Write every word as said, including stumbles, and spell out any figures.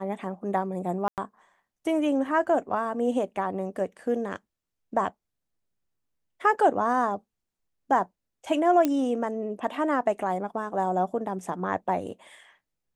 อยากถามคุณดำเหมือนกันว่า จริงๆ ถ้าเกิดว่ามีเหตุการณ์หนึ่งเกิดขึ้นอะแบบ ถ้าเกิดว่าแบบเทคโนโลยีมันพัฒนาไปไกลมากๆแล้ว แล้วคุณดำสามารถไป